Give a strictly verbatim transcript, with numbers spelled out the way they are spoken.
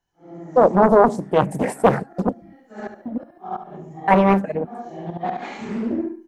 そう、謎押しってやつです。あります、あります。